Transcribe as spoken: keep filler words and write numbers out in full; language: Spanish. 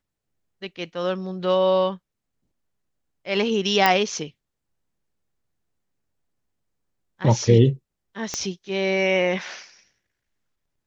de que todo el mundo elegiría ese. Ok. Así, así que